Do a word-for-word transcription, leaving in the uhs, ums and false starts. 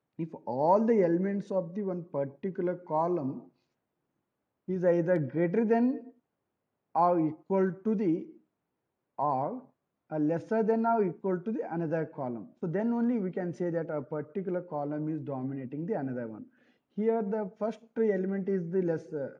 if all the elements of the one particular column is either greater than or equal to the or uh, lesser than or equal to the another column. So then only we can say that a particular column is dominating the another one. Here the first element is the lesser,